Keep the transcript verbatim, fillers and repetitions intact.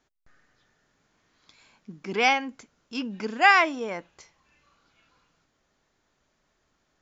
grand играет